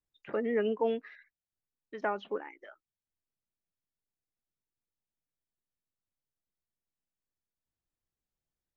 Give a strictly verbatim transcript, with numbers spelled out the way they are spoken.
纯人工制造出来的。